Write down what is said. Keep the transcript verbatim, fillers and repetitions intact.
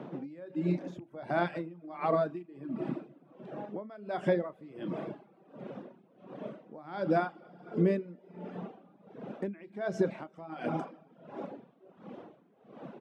بيد سفهائهم وعراذلهم ومن لا خير فيهم. وهذا من انعكاس الحقائق.